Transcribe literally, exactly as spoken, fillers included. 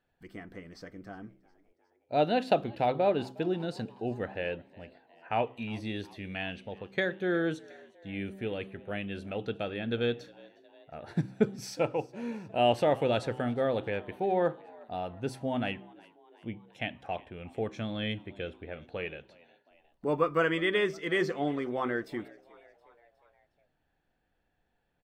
the campaign a second time. Uh, the next topic to talk about is fiddliness and overhead. Like, how easy it is to manage multiple characters. Do you feel like your brain is melted by the end of it? Uh, so, uh, I'll start off with Isofirmgar, like we had before. Uh, this one, I we can't talk to, unfortunately, because we haven't played it. Well, but but I mean, it is it is only one or two.